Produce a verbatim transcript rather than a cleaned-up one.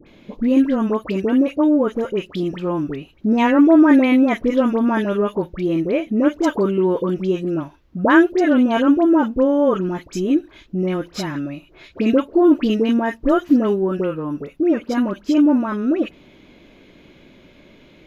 Pien rombo kendo ne owuotho e kind rombe. Nyarombo mane en nyathi rombo manorwako piende nochako luwo ondiegno. Bang' tero nyarombo mabor matin, ne ochame. Kendo kuom kinde mathoth nowuondo rombe, mi ochamo chiemo mamit.